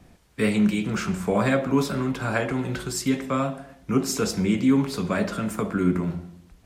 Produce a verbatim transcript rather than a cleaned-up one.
Wer hingegen schon vorher bloß an Unterhaltung interessiert war, nutzt das Medium zur weiteren Verblödung.